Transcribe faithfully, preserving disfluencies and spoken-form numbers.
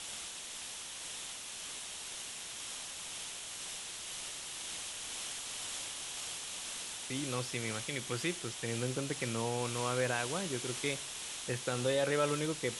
Sí, no, sí, me imagino. Y pues sí, pues teniendo en cuenta que no, no va a haber agua, yo creo que estando ahí arriba lo único que